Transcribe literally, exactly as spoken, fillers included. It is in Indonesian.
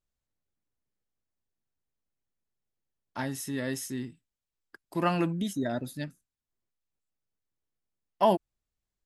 I see, I see. Kurang lebih sih ya harusnya. Oh,